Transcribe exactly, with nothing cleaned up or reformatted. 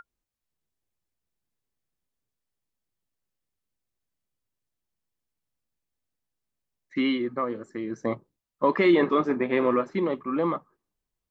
Sí, no, yo sé, yo sé. Ok, entonces dejémoslo así, no hay problema.